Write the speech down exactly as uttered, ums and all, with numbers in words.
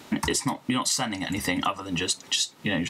It's not, you're not sending anything other than just, just you know,